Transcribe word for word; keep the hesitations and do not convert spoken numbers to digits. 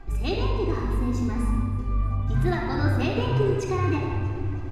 静電気が発生します。実はこの静電気の力で